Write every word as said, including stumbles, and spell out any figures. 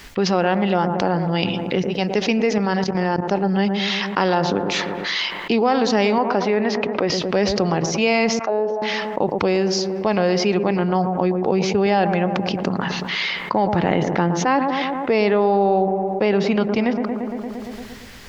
pues ahora me levanto a las nueve. El siguiente fin de semana, si me levanto a las nueve, a las ocho. Igual, o sea, hay en ocasiones que pues puedes tomar siestas o puedes, bueno, decir, bueno, no, hoy, hoy sí voy a dormir un poquito más, como para descansar, pero, pero si no tienes